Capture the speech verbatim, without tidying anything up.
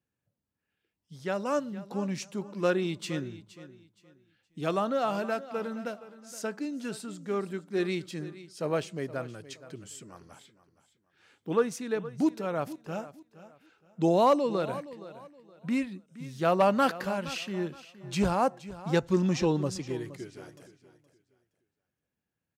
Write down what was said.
yalan konuştukları için, yalanı ahlaklarında sakıncasız gördükleri için savaş meydanına çıktı Müslümanlar. Dolayısıyla bu tarafta doğal olarak bir yalana karşı cihat yapılmış olması gerekiyor zaten.